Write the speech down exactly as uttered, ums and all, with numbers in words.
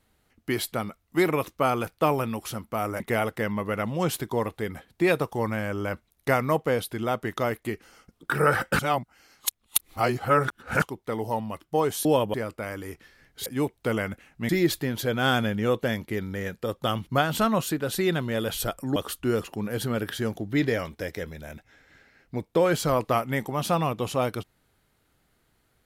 Pistän virrat päälle, tallennuksen päälle, minkä jälkeen mä vedän muistikortin tietokoneelle, käyn nopeasti läpi kaikki herkutteluhommat pois sieltä, eli juttelen, siistin sen äänen jotenkin, niin tota, mä en sano sitä siinä mielessä luoksi työksi, kun esimerkiksi jonkun videon tekeminen, mutta toisaalta, niin kuin mä sanoin tuossa aikaisemmin,